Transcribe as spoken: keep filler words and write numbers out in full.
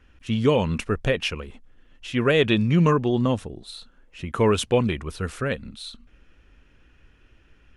She yawned perpetually. She read innumerable novels. She corresponded with her friends.